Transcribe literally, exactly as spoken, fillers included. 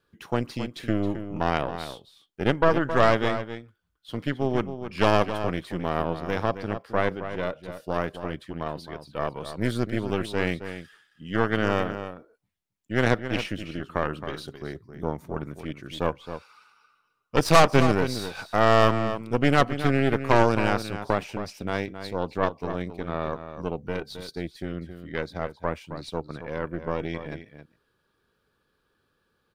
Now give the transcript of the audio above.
twenty-two miles. They didn't bother driving. Some people would jog twenty-two miles. They hopped in a private jet to fly twenty-two miles to get to Davos. And these are the people that are saying, you're going to you're gonna have issues with your cars, basically, going forward in the future. So let's hop into this. Um, there'll be an opportunity to call in and ask some questions tonight, so I'll drop the link in a little bit, so stay tuned. If you guys have questions, it's open to everybody. And